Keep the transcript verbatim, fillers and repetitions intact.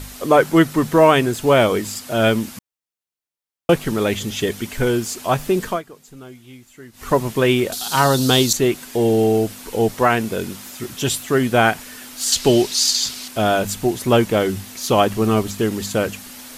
like with with Brian as well, is um, working relationship, because I think I got to know you through probably Aaron Mazik or or Brandon, th- just through that sports uh, sports logo side when I was doing research